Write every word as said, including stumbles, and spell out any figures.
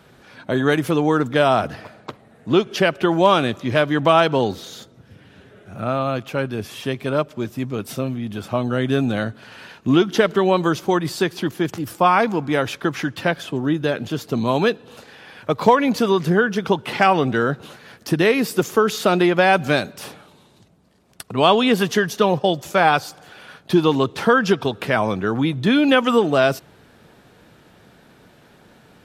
Are you ready for the Word of God? Luke chapter one, if you have your Bibles. Uh, I tried to shake it up with you, but some of you just hung right in there. Luke chapter one, verse forty-six through fifty-five will be our scripture text. We'll read that in just a moment. According to the liturgical calendar, today is the first Sunday of Advent. And while we as a church don't hold fast to the liturgical calendar, we do nevertheless